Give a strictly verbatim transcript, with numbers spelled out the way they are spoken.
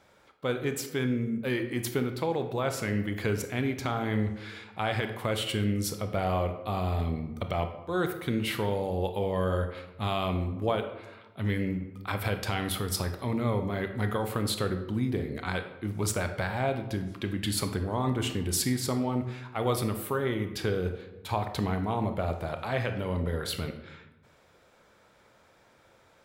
But it's been a, it's been a total blessing, because anytime I had questions about um, about birth control or um, what, I mean, I've had times where it's like, oh no, my, my girlfriend started bleeding. I, was that bad? Did, did we do something wrong? Does she need to see someone? I wasn't afraid to talk to my mom about that. I had no embarrassment.